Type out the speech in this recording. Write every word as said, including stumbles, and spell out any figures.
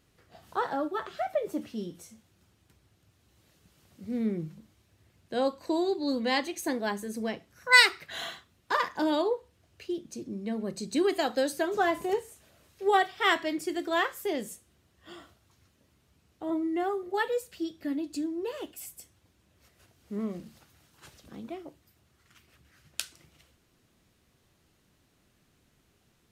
Uh-oh, what happened to Pete? Hmm. The cool blue magic sunglasses went crack. Uh-oh. Pete didn't know what to do without those sunglasses. What happened to the glasses? Oh no, what is Pete gonna do next? Hmm. Let's find out.